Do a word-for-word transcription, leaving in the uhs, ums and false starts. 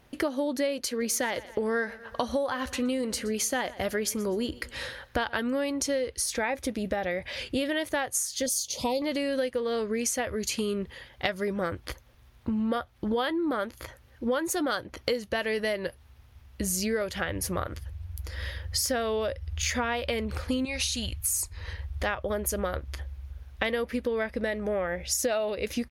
take a whole day to reset or a whole afternoon to reset every single week, but I'm going to strive to be better, even if that's just trying to do like a little reset routine every month. Mo- one month, once a month is better than zero times a month. So try and clean your sheets that once a month. I know people recommend more, so if you